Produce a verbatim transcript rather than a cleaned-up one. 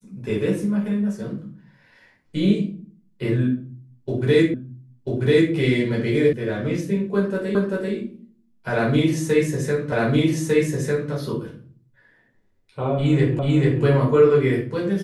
de décima generación. Y el upgrade, upgrade que me pegué desde la mil cincuenta Ti a la mil seiscientos sesenta, a la mil seiscientos sesenta Super. Y, de- y después me acuerdo que después de